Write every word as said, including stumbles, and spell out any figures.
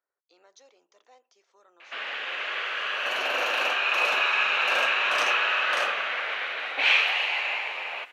I maggiori interventi furono...